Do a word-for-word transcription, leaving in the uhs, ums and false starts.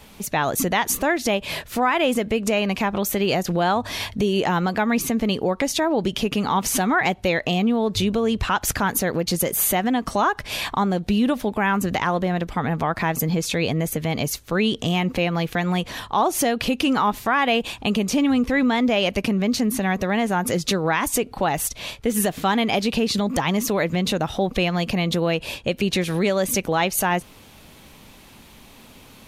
ballot. So that's Thursday. Friday's a big day in the capital city as well. The uh, Montgomery Symphony Orchestra will be kicking off summer at their annual Jubilee Pops concert, which is at seven o'clock on the beautiful grounds of the Alabama Department of Archives and History. And this event is free and family friendly. Also kicking off Friday and continuing through Monday at the Convention Center at the Renaissance is Jurassic Quest. This is a fun and educational dinosaur adventure the whole family can enjoy. It features realistic life-size